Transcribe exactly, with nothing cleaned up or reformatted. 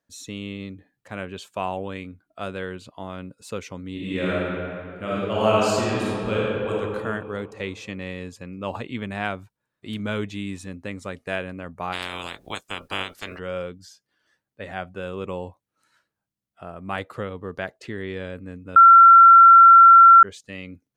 seeing kind of just following others on social media. You know, a lot of students will put what the current rotation is, and they'll even have emojis and things like that in their bio, like with the books and drugs. They have the little uh, microbe or bacteria, and then the interesting.